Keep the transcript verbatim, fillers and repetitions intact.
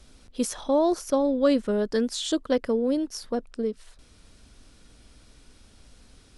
His whole soul wavered and shook like a wind-swept leaf.